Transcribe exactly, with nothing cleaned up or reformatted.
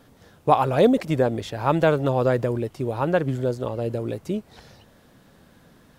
و علائمی که دیده میشه هم در نهادهای دولتی و هم در بیرون از نهادهای دولتی